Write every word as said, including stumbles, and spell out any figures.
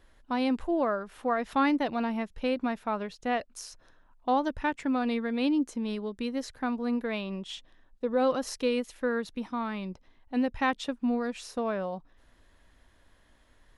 I am poor, for I find that when I have paid my father's debts, all the patrimony remaining to me will be this crumbling grange, the row of scathed firs behind, and the patch of moorish soil.